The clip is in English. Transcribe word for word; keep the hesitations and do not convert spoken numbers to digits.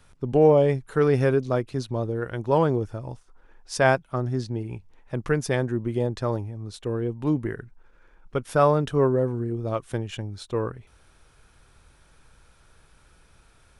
The boy, curly-headed like his mother and glowing with health, sat on his knee, and Prince Andrew began telling him the story of Bluebeard, but fell into a reverie without finishing the story.